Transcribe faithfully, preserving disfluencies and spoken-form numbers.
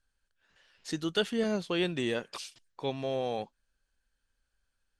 Si tú te fijas hoy en día, como